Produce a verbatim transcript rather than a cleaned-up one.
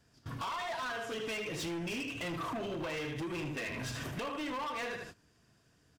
I honestly think it's a unique and cool way of doing things. Don't be wrong,